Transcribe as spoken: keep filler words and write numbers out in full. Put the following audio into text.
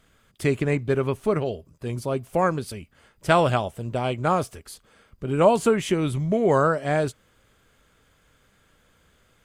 taken a bit of a foothold, things like pharmacy, telehealth, and diagnostics. But it also shows more as